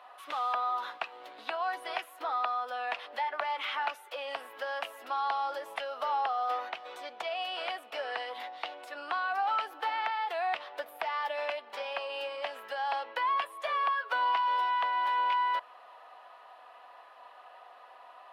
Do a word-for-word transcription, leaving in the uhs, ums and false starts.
Small, yours is smaller. That red house is the smallest of all. Today is good, tomorrow's better, but Saturday is the best ever.